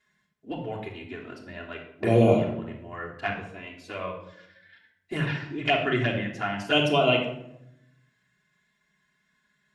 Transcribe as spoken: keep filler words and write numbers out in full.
what more can you give us, man? Like, we Yeah, don't need yeah. you anymore type of thing. So yeah, it got pretty heavy at times. That's why, like